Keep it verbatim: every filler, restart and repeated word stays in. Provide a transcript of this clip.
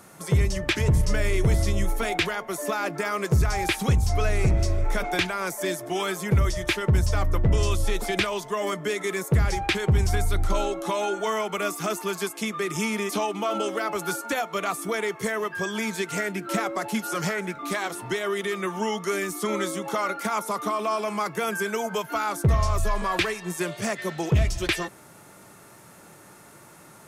And you bitch made, wishing you fake rappers slide down a giant switchblade. Cut the nonsense, boys, you know you trippin'. Stop the bullshit, your nose growing bigger than Scottie Pippen's. It's a cold, cold world, but us hustlers just keep it heated. Told mumble rappers to step, but I swear they paraplegic. Handicap, I keep some handicaps buried in the Ruger. And soon as you call the cops, I'll call all of my guns in Uber. Five stars, all my ratings impeccable, extra.